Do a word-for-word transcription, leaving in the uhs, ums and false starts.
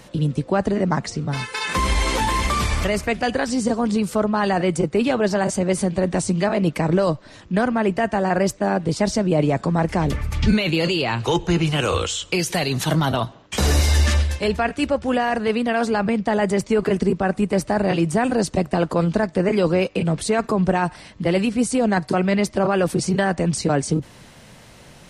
i vint-i-quatre de màxima. Respecte al trànsit, segons informa la D G T, hi ha obres a la C B cent trenta-cinc a Benicarló. Normalitat a la resta de xarxa viària comarcal. Mediodía. COPE Vinaròs. Estar informado. El Partit Popular de Vinaròs lamenta la gestió que el tripartit està realitzant respecte al contracte de lloguer en opció a comprar de l'edifici on actualment es troba l'oficina d'atenció al ciutadà.